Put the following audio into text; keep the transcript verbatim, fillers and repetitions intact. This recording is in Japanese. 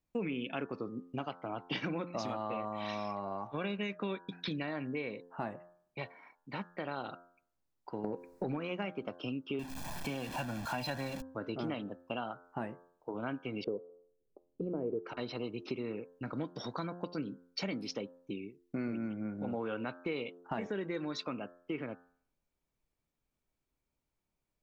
興味あることなかったなって思ってしまって、それでこう一気に悩んで、はい、いやだったらこう思い描いてた研究って多分会社ではできないんだったら、うんはい、こうなんて言うんでしょう、今いる会社でできるなんかもっと他のことにチャレンジしたいっていう思うようになって、うんうんうん、でそれで申し込んだっていうふうな